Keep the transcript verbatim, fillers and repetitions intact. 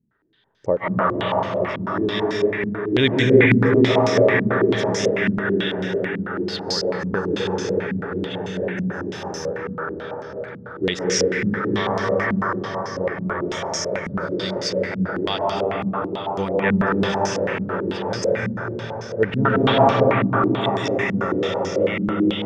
Part. Really big. Race. Going down.